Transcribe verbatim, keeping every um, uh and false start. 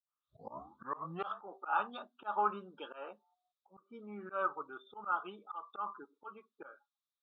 Leur meilleure compagne, Caroline Gray, continue l'œuvre de son mari en tant que producteur.